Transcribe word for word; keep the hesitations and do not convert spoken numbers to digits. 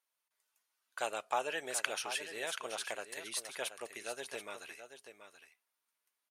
Cada padre mezcla sus ideas con las características propiedades de madre.